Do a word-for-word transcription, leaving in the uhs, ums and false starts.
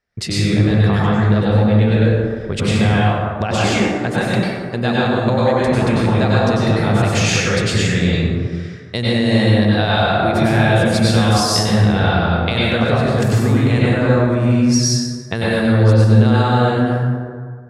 to and then Conjuring Devil when we did it, which came out last year, I think. And that one, or maybe twenty twenty, that one did come, I think, straight to streaming. And then uh, we've had a few spin-offs and uh, Annabelle, three Annabelle movies, and then there was The Nun,